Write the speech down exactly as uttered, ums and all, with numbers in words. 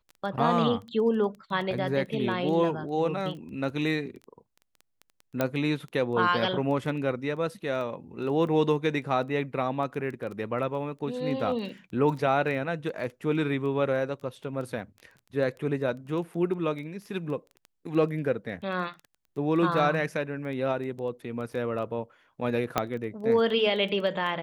पता नहीं हाँ क्यों लोग खाने जाते थे एग्जैक्टली exactly। लाइन वो लगा के वो ना रोटी। नकली नकली उसको क्या बोलते हैं, पागल। प्रमोशन कर दिया बस क्या। वो रो धो के दिखा दिया, एक ड्रामा क्रिएट कर दिया, बड़ा पाव में कुछ नहीं था। हम्म। लोग जा रहे हैं ना जो एक्चुअली रिव्यूअर है, तो कस्टमर्स हैं जो एक्चुअली जा, जो फूड ब्लॉगिंग नहीं सिर्फ ब्लॉगिंग करते हैं, हाँ तो वो लोग जा रहे हैं हाँ। एक्साइटमेंट में, यार ये बहुत फेमस है बड़ा पाव, वहाँ जाके खा के देखते हैं। वो रियलिटी बता